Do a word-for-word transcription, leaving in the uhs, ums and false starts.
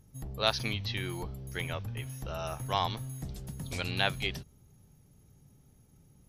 It'll ask me to bring up a uh, ROM. So I'm going to navigate to